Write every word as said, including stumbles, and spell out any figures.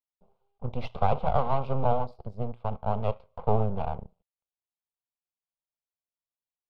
und die Streicherarrangements sind von Ornette Coleman.